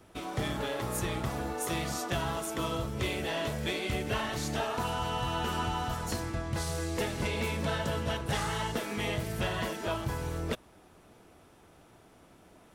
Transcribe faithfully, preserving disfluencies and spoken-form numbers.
Überzeugt, es ist das, was in der Bibel steht. Der Himmel und der